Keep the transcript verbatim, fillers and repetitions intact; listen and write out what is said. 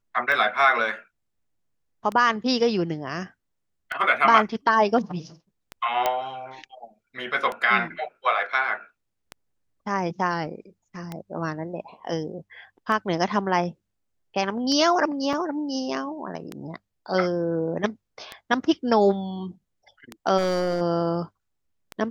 ทำได้หลายภาคเลยเพราะบ้านพี่ก็อยู่เหนือเขาแต่ทำอ่ะบ้านที่ใต้ก็มีอ๋อมีประสบการณ์ครอบอืมครัวหลายภาคใช่ใช่ใช่ประมาณนั้นแหละเออภาคเหนือก็ทำอะไรแกงน้ำเงี้ยวน้ำเงี้ยวน้ำเงี้ยวอะไรอย่างเงี้ยเออน้ำน้ำพริกหนุ่มเออ